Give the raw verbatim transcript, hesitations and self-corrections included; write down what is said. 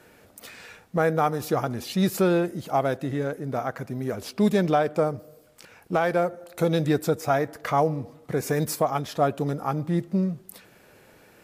Mein Name ist Johannes Schießl, ich arbeite hier in der Akademie als Studienleiter. Leider können wir zurzeit kaum Präsenzveranstaltungen anbieten.